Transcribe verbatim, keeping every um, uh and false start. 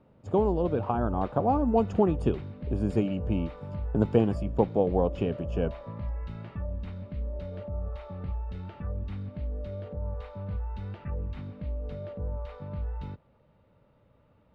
He's going a little bit higher in our car. Well, one twenty-two is his A D P in the Fantasy Football World Championship.